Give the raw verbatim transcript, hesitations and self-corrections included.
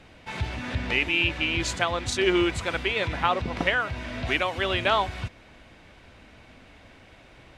Maybe he's telling Sue who it's going to be and how to prepare. We don't really know.